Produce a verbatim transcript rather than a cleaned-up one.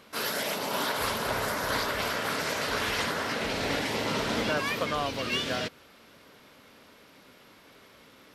That's phenomenal, you guys.